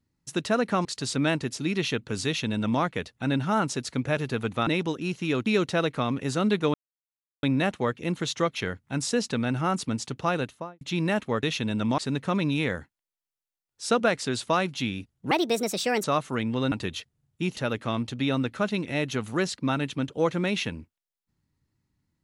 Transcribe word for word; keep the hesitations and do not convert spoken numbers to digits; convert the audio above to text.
The telecom to cement its leadership position in the market and enhance its competitive advantage. Ethio Telecom is undergoing network infrastructure and system enhancements to pilot five G network addition in the market in the coming year. Subexa's five G Ready Business Assurance offering will advantage Ethio Telecom to be on the cutting edge of risk management automation.